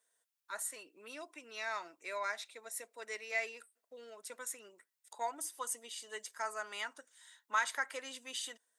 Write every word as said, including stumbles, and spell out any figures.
Assim, minha opinião, eu acho que você poderia ir com, tipo assim, como se fosse vestida de casamento, mas com aqueles vestidos